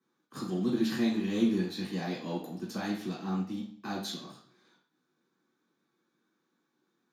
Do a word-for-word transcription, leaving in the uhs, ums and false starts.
gewonnen. Er is geen reden, zeg jij ook, om te twijfelen aan die uitslag.